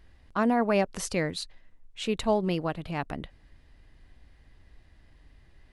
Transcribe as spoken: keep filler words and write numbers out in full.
On our way up the stairs, she told me what had happened.